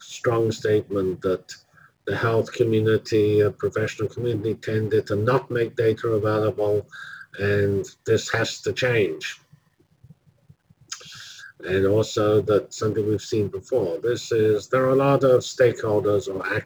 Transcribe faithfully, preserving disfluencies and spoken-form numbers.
strong statement that the health community, uh, professional community tended to not make data available, and this has to change. And also that something we've seen before. This is, there are a lot of stakeholders or